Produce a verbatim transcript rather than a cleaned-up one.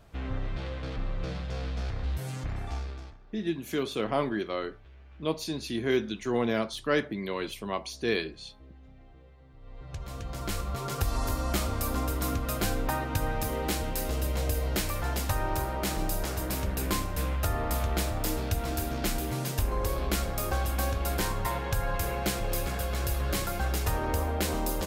He didn't feel so hungry though, not since he heard the drawn-out scraping noise from upstairs.